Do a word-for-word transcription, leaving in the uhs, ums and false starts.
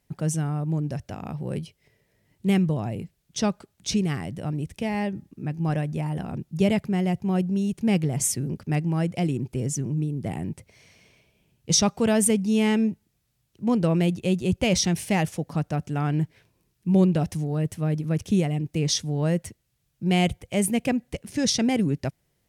az a mondata, hogy nem baj, csak csináld, amit kell, meg maradjál a gyerek mellett, majd mi itt meg leszünk, meg majd elintézünk mindent. És akkor az egy ilyen, mondom, egy, egy, egy teljesen felfoghatatlan mondat volt, vagy, vagy kijelentés volt, mert ez nekem föl sem merült a